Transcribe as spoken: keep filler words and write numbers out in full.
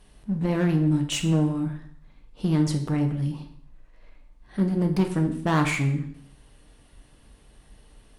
Very much more, he answered bravely, and in a different fashion.